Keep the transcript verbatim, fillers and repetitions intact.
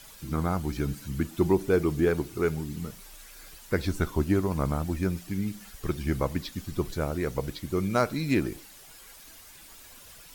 na náboženství, byť to bylo v té době, o které mluvíme. Takže se chodilo na náboženství, protože babičky si to přáli a babičky to nařídili.